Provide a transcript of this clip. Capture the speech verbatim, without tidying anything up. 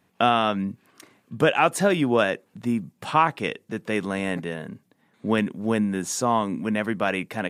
Um, but I'll tell you what, the pocket that they land in when when the song, when everybody kind